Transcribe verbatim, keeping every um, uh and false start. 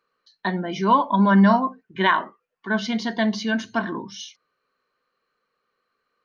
en major o menor grau, però sense tensions per l'ús.